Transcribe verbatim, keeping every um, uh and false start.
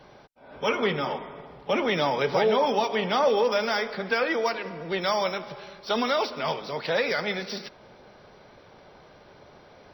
What do we know? What do we know? If I know what we know, then I can tell you what we know, and if someone else knows, okay? I mean, it's just...